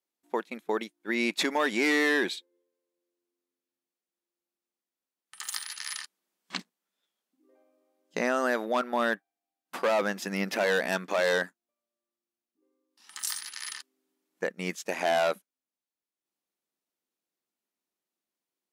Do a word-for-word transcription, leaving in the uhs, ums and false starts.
fourteen forty-three. Two more years. Okay, I only have one more province in the entire empire that needs to have